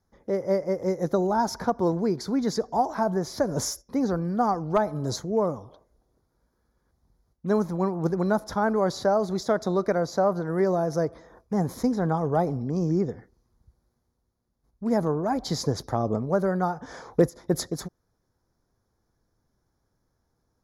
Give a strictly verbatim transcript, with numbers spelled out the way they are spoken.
at the last couple of weeks, we just all have this sense that things are not right in this world. And then with, with, with enough time to ourselves, we start to look at ourselves and realize, like, man, things are not right in me either. We have a righteousness problem, whether or not it's it's it's